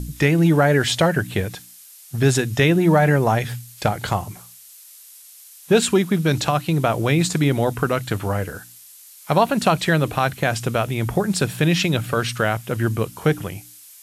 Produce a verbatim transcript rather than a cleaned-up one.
Daily Writer Starter Kit, visit daily writer life dot com. This week we've been talking about ways to be a more productive writer. I've often talked here on the podcast about the importance of finishing a first draft of your book quickly.